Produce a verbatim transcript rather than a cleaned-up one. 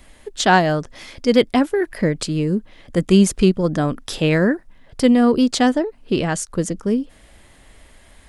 Child, did it ever occur to you that these people don't care to know each other? He asked quizzically.